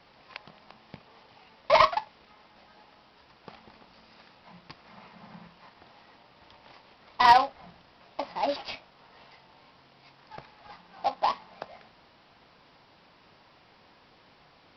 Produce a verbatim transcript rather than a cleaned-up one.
Ow. Right.